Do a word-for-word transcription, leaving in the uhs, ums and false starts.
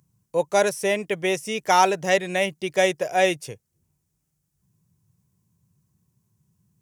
ओकर सेंट बेसी काल धरि नहि टिकैत अछि।